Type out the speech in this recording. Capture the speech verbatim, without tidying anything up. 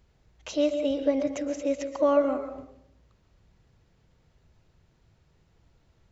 Casey went to see Squirrel.